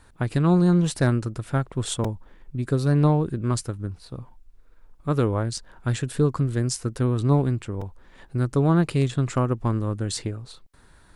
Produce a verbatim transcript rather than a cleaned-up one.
I can only understand that the fact was so, because I know it must have been so. Otherwise, I should feel convinced that there was no interval, and that the one occasion trod upon the other's heels.